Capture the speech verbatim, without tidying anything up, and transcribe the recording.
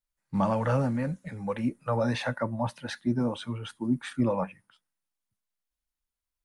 Malauradament, en morir no va deixar cap mostra escrita dels seus estudis filològics.